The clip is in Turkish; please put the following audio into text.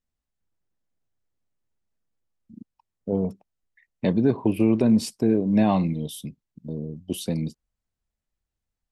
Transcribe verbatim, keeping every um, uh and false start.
Evet. Ya bir de huzurdan işte ne anlıyorsun? Ee, bu senin için.